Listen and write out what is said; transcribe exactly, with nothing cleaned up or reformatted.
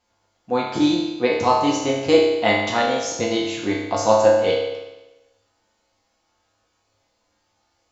Mui Kee, red tortoise steamed cake, and Chinese spinach with assorted egg.